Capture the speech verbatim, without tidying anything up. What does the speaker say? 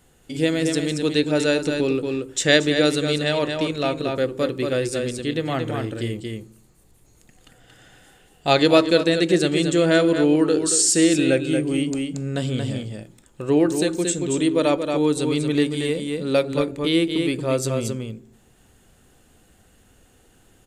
बीघे में इस जमीन को देखा जाए तो कुल छह बीघा जमीन है और तीन लाख रुपए पर बीघा इस जमीन की डिमांड रहेगी। आगे बात करते हैं, देखिए जमीन जो है वो रोड से लगी हुई नहीं है, रोड से कुछ दूरी पर आपको जमीन मिलेगी, लगभग एक बीघा जमीन।